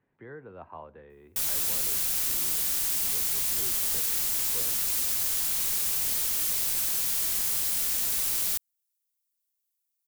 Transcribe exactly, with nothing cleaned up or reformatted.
spirit of the holiday, I wanted to make a really quick clip.